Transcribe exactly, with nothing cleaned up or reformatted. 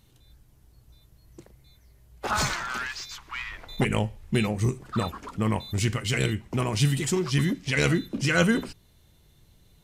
Mais non, mais non, je... Non, non, non, j'ai pas, j'ai rien vu. Non, non, j'ai vu quelque chose, j'ai vu, j'ai rien vu, j'ai rien vu.